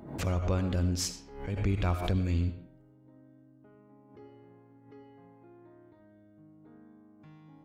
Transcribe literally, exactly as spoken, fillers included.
for abundance. Repeat after me.